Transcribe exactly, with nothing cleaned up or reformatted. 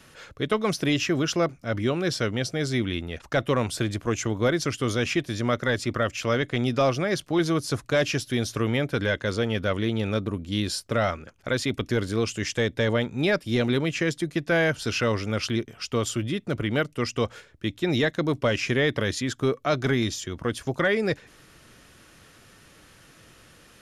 По итогам встречи вышло объемное совместное заявление, в котором, среди прочего, говорится, что защита демократии и прав человека не должна использоваться в качестве инструмента для оказания давления на другие страны. Россия подтвердила, что считает Тайвань неотъемлемой частью Китая. В США уже нашли, что осудить, например, то, что Пекин якобы поощряет российскую агрессию против Украины.